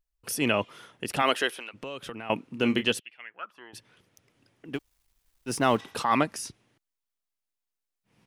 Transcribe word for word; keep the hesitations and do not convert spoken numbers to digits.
you know, these comic strips from the books, or now them be just becoming web series. Do this now comics?